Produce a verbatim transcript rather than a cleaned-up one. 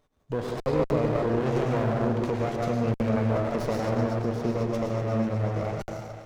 بخاری در گروه محمود که وقتی می‌میرم از پسرم می‌پرسید و چرا نمی‌آمده است